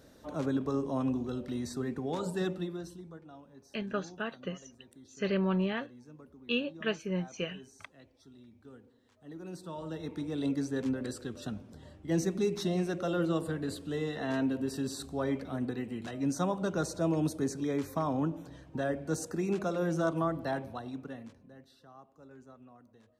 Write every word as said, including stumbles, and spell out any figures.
available on Google Play Store. It was there previously, but now it's en dos partes, ceremonial y residencial. And you can install the A P K, link is there in the description. You can simply change the colors of your display, and this is quite underrated. Like in some of the custom homes, basically I found that the screen colors are not that vibrant, that sharp colors are not there.